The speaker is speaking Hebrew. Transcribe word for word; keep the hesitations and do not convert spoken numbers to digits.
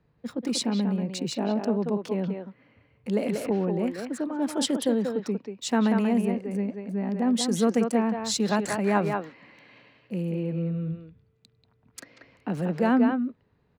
צריך אותי שם אני אהיה, כשהיא שאלה אותו בבוקר, לאיפה הוא הולך, אז אמר איפה שצריך אותי, שם אני אהיה, זה האדם שזאת הייתה שירת חייו. אבל גם